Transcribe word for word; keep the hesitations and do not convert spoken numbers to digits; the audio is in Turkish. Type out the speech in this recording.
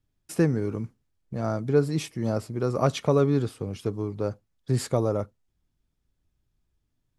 istemiyorum. Ya biraz iş dünyası, biraz aç kalabiliriz sonuçta burada risk alarak.